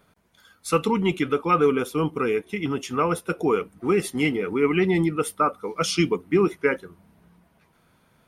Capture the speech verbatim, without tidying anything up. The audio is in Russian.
Сотрудники докладывали о своем проекте, и начиналось такое: выяснение, выявление недостатков, ошибок, белых пятен.